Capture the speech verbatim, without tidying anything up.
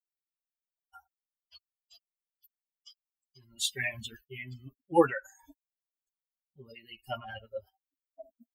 And the strands are in order, the way they come out of the